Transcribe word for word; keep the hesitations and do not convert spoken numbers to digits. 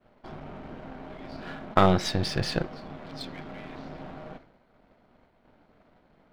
Ah, sì, sì, sì.